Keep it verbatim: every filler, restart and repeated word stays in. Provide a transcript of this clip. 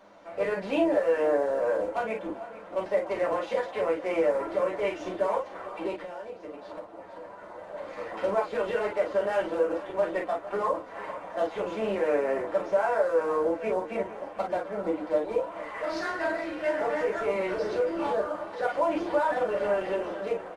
Et le jean, euh, pas du tout. Donc ça a été les recherches qui ont été, euh, qui ont été excitantes, puis les crâniques, c'est excitant. De voir surgir les personnages, euh, parce que moi je n'ai pas de plan, ça surgit euh, comme ça, euh, au fil, au fil, pas de la plume mais du clavier. Donc c'est, c'est, j'apprends l'histoire, je, je, je,